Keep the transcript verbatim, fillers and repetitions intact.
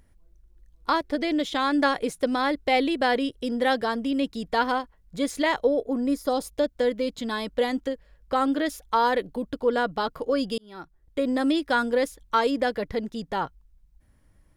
हत्थ दे नशान दा इस्तेमाल पैह्‌ली बारी इंदिरा गांधी ने कीता हा जिसलै ओह् उन्नी सौ सत्ततर दे चुनाएं परैंत्त कांग्रेस आर गुट कोला बक्ख होई गेइयां ते नमीं कांग्रेस आई दा गठन कीता।